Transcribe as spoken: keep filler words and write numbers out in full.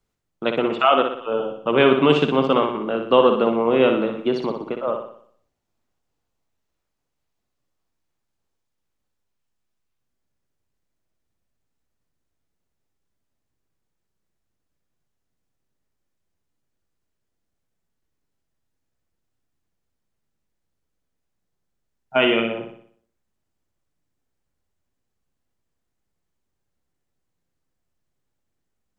لكن مش عارف. آه، طب هي بتنشط مثلا الدورة الدموية اللي في جسمك وكده؟ ايوه ايوه.